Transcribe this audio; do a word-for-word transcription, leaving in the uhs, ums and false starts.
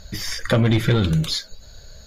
comedy films.